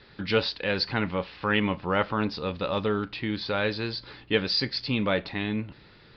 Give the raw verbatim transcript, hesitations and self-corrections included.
just as kind of a frame of reference of the other two sizes. You have a sixteen by ten